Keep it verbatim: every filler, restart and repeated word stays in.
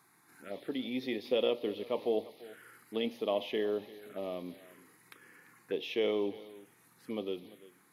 uh, pretty easy to set up. There's a couple links that I'll share um, that show some of the